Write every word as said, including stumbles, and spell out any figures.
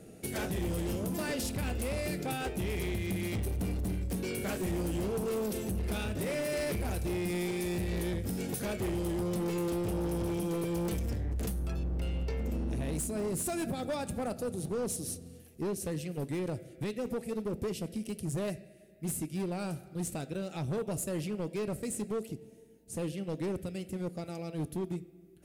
Cadê ioiô? Mas cadê, cadê? Cadê ioiô? Cadê, cadê? Cadê ioiô? É isso aí, samba e pagode para todos os gostos. Eu, Serginho Nogueira, vendeu um pouquinho do meu peixe aqui. Quem quiser me seguir lá no Instagram, arroba Serginho Nogueira, Facebook Serginho Nogueira, também tem meu canal lá no YouTube.